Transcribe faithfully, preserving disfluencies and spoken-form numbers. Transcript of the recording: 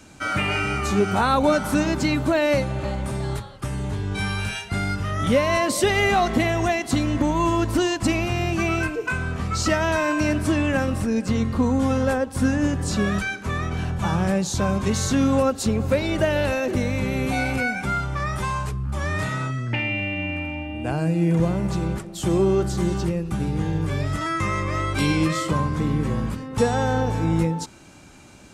只怕我自己会，也许有天会情不自禁，想念自让自己苦了自己，爱上你是我情非得已，难以忘记初次见你，一双迷人的眼睛。